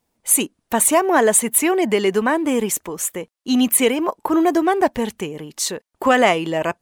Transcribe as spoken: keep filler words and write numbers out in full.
Sì, passiamo alla sezione delle domande e risposte. Inizieremo con una domanda per te, Rich. Qual è il rapporto